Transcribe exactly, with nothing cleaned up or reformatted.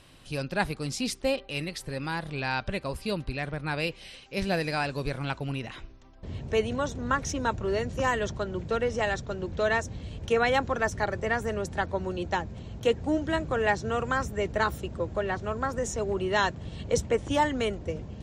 Tráfico insiste en extremar la precaución. Pilar Bernabé es la delegada del Gobierno en la comunidad. Pedimos máxima prudencia a los conductores y a las conductoras que vayan por las carreteras de nuestra comunidad, que cumplan con las normas de tráfico, con las normas de seguridad, especialmente